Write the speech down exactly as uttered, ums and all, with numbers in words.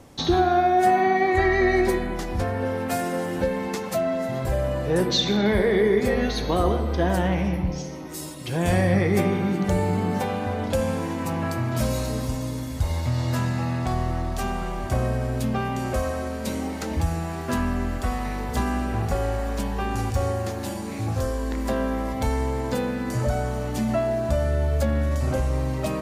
It sure is Valentine's Day.